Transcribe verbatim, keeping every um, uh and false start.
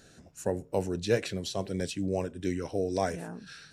from, of rejection of something that you wanted to do your whole life. Yeah.